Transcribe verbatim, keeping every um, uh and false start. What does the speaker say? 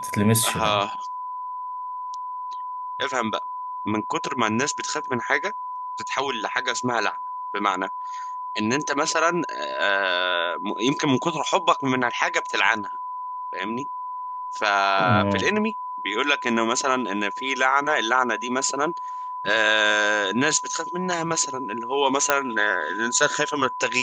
تتلمسش بقى. ها. افهم بقى. من كتر ما الناس بتخاف من حاجة تتحول لحاجة اسمها لعنة. بمعنى ان انت مثلا آه، م- يمكن من كتر حبك من الحاجة بتلعنها. فاهمني؟ ففي اه. الانمي بيقول لك انه مثلا ان في لعنة، اللعنة دي مثلا آه، الناس بتخاف منها، مثلا اللي هو مثلا آه، الانسان خايف من التغيير.